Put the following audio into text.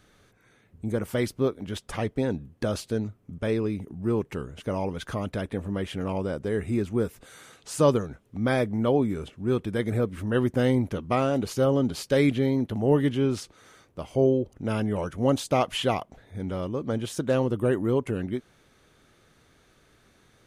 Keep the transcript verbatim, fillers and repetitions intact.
You can go to Facebook and just type in Dustin Bailey Realtor. It's got all of his contact information and all that there. He is with Southern Magnolias Realty. They can help you from everything to buying, to selling, to staging, to mortgages, the whole nine yards. One-stop shop. And uh, look, man, just sit down with a great realtor and get